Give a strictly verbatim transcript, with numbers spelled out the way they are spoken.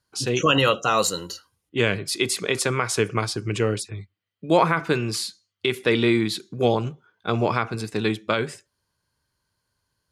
See, twenty odd thousand. Yeah, it's it's it's a massive, massive majority. What happens if they lose one, and what happens if they lose both?